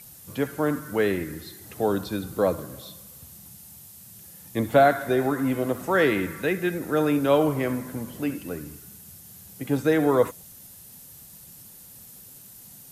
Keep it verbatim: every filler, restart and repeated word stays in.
different ways towards his brothers. In fact, they were even afraid. They didn't really know him completely because they were afraid